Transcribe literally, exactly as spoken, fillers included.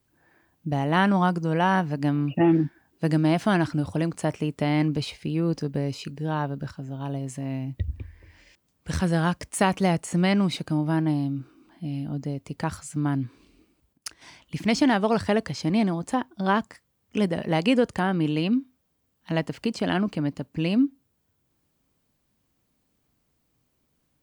בעלה נורא גדולה, וגם, כן. וגם מאיפה אנחנו יכולים קצת להיטען בשפיות ובשגרה, ובחזרה לאיזה, בחזרה קצת לעצמנו, שכמובן אה, אה, עוד אה, תיקח זמן. לפני שנעבור לחלק השני, אני רוצה רק לד... להגיד עוד כמה מילים, על התפקיד שלנו כמטפלים,